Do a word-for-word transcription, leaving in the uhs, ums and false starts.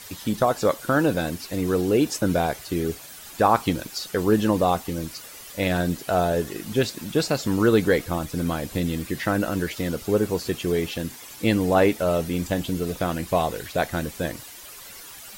he talks about current events and he relates them back to documents, original documents, and uh, just just has some really great content, in my opinion, if you're trying to understand the political situation in light of the intentions of the Founding Fathers, that kind of thing.